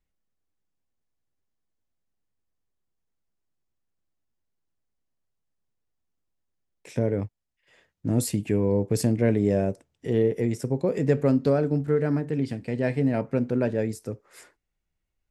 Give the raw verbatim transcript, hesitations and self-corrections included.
Claro. No, si yo pues en realidad eh, he visto poco, eh, de pronto algún programa de televisión que haya generado pronto lo haya visto.